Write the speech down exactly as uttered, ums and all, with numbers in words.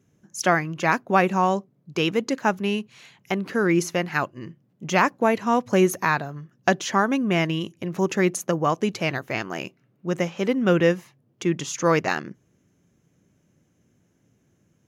starring Jack Whitehall, David Duchovny, and Carice Van Houten. Jack Whitehall plays Adam. A charming Manny infiltrates the wealthy Tanner family with a hidden motive to destroy them.